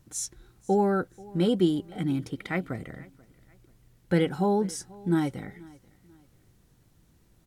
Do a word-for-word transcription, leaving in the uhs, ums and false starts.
or maybe an antique typewriter. But it holds neither.